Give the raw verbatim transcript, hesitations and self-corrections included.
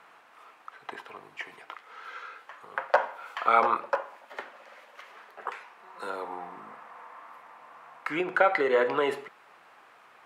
С этой стороны ничего нет. А, а, Квин Катлери одна из